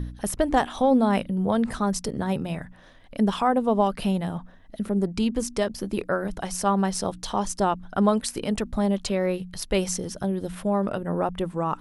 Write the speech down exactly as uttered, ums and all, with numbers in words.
I spent that whole night in one constant nightmare, in the heart of a volcano, and from the deepest depths of the earth I saw myself tossed up amongst the interplanetary spaces under the form of an eruptive rock.